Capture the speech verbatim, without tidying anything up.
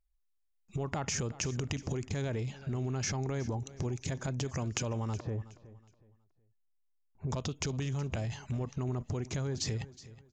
মোট আটশো চোদ্দটি পরীক্ষাগারে নমুনা সংগ্রহ এবং পরীক্ষা কার্যক্রম চলমান আছে। গত চব্বিশ ঘন্টায় মোট নমুনা পরীক্ষা হয়েছে